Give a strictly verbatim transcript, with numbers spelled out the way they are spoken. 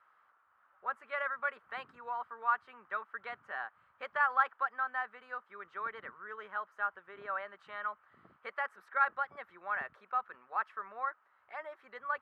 Once again, everybody, thank you all for watching. Don't forget to hit that like button on that video if you enjoyed it. It really helps out the video and the channel. Hit that subscribe button if you want to keep up and watch for more. And if you didn't like